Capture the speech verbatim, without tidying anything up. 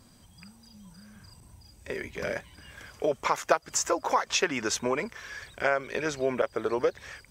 There we go. All puffed up. It's still quite chilly this morning. Um, it has warmed up a little bit.